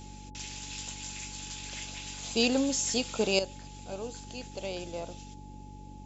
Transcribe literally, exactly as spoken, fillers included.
фильм секрет русский трейлер